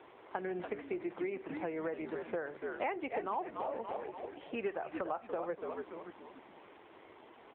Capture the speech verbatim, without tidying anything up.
one hundred sixty degrees until you're ready to serve. And you can also heat it up for leftovers.